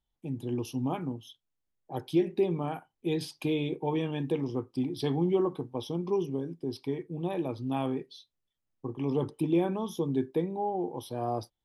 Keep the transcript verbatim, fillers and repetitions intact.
entre los humanos. Aquí el tema es que obviamente los reptilianos, según yo lo que pasó en Roosevelt es que una de las naves, porque los reptilianos donde tengo, o sea,